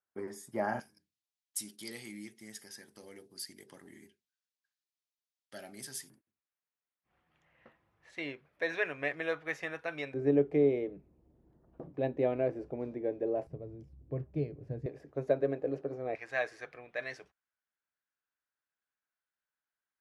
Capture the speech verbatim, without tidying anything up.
Pues ya, si quieres vivir, tienes que hacer todo lo posible por vivir. Para mí es así. Sí, pues bueno, me, me lo cuestiono también desde lo que planteaban a veces como en, digo, en The Last of Us. ¿Por qué? O sea, si- constantemente los personajes a veces se preguntan eso.